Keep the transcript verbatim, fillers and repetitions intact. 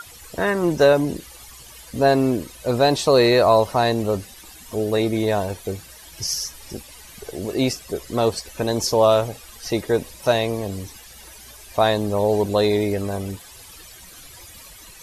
And um, then eventually I'll find the lady on the, the, the eastmost peninsula secret thing and find the old lady, and then